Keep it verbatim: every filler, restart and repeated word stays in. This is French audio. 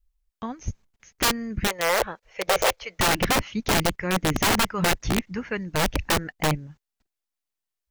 Hans Steinbrenner fait des études d'art graphique à l'école des arts décoratifs d'Offenbach am Main.